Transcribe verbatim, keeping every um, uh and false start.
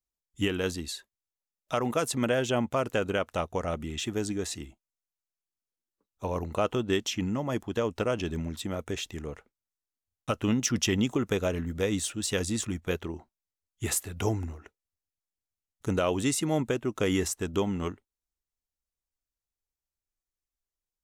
El le-a zis: aruncați mreaja în partea dreaptă a corabiei și veți găsi. Au aruncat-o deci și nu mai puteau trage de mulțimea peștilor. Atunci ucenicul pe care îl iubea Iisus i-a zis lui Petru: este Domnul. Când a auzit Simon Petru că este Domnul,